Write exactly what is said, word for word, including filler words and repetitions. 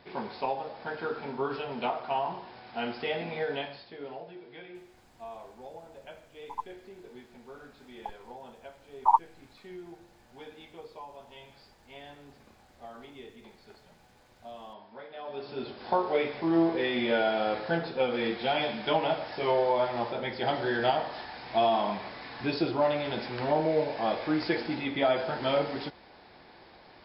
From solvent printer conversion dot com. I'm standing here next to an oldie but goodie uh, Roland F J fifty that we've converted to be a Roland F J fifty-two with EcoSolvent inks and our media heating system. Um, right now this is partway through a uh, print of a giant donut, so I don't know if that makes you hungry or not. Um, this is running in its normal uh, three sixty D P I print mode, which is